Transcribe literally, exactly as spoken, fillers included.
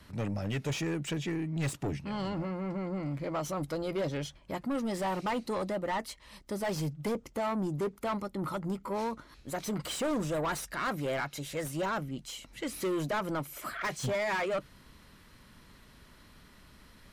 Normalnie to się przecież nie spóźnia. Mm, mm, mm, chyba sam w to nie wierzysz. Jak możemy z arbajtu odebrać, to zaś dyptom i dyptom po tym chodniku, za czym książę łaskawie raczy się zjawić. Wszyscy już dawno w chacie, a ja...